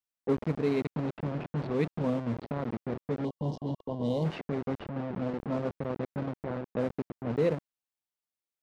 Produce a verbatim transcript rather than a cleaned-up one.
eu quebrei ele quando eu tinha acho, uns oito anos, sabe? Eu quebrei com um acidente doméstico, eu bati na, na, na lateral da cama, que era feita de madeira.